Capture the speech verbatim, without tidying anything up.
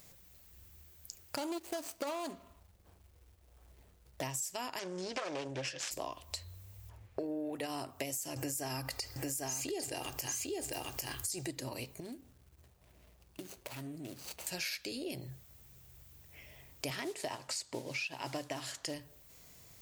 Konnikwasdan. Das war ein niederländisches Wort. Oder besser gesagt, gesagt vier Wörter, vier Wörter. Sie bedeuten: Ich kann nicht verstehen. Der Handwerksbursche aber dachte: